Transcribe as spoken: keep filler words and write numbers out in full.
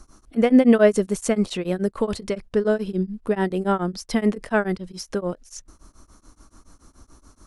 and then the noise of the sentry on the quarter-deck below him, grounding arms, turned the current of his thoughts.